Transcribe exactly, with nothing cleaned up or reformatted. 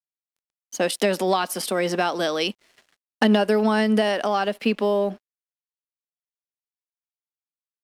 So there's lots of stories about Lily. Another one that a lot of people